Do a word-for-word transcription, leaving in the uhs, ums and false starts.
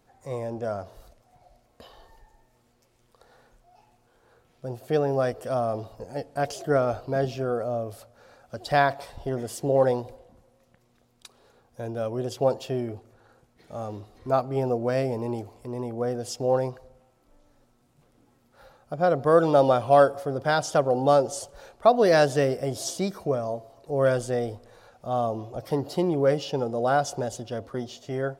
And uh, been feeling like um, an extra measure of attack here this morning. And uh, we just want to um, not be in the way in any in any way this morning. I've had a burden on my heart for the past several months, probably as a, a sequel or as a um, a continuation of the last message I preached here.